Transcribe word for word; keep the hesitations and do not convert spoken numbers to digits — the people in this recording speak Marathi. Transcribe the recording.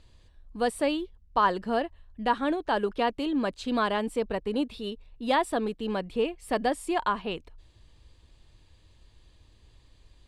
वसई, पालघर, डहाणू तालुक्यातील मच्छीमारांचे प्रतिनिधी या समितीमध्ये सदस्य आहेत.